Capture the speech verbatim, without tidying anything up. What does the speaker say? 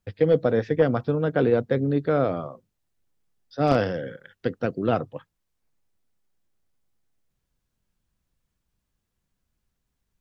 Es que me parece que además tiene una calidad técnica, ¿sabes? Espectacular, pues.